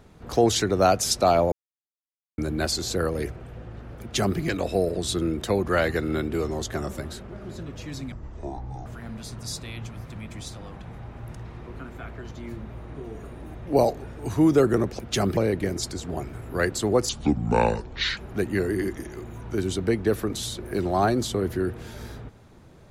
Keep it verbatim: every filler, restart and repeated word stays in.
closer to that style than necessarily jumping into holes and toe dragging and doing those kind of things. What was into choosing it for him just at the stage with Dimitri still out? What kind of factors do you go over? Well, who they're going to jump play against is one, right? So what's the match that you're? You, there's a big difference in line. So if you're